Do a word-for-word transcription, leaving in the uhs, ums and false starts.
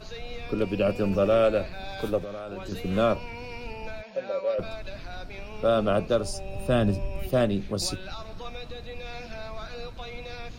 كل بدعة ضلالة، كل ضلالة في النار. أما بعد، فمع الدرس الثاني الثاني والستين